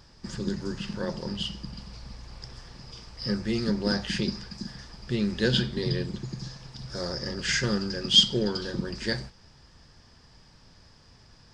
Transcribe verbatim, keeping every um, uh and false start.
for the group's problems. And being a black sheep, being designated uh, and shunned and scorned and rejected